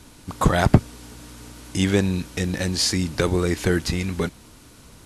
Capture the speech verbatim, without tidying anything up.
crap, even in N C double A thirteen, but